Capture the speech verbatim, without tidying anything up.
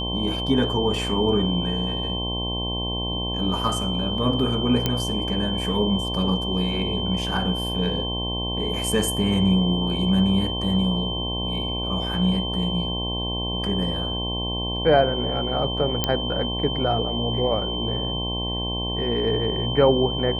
يحكي لك هو الشعور اللي, اللي حصل برضه، هيقول لك نفس الكلام، شعور مختلط ومش عارف آه، إحساس تاني وإيمانيات تاني وروحانيات تاني وكده يعني. فعلا يعني اكتر من حد اكد لي على موضوع ان إيه، جو هناك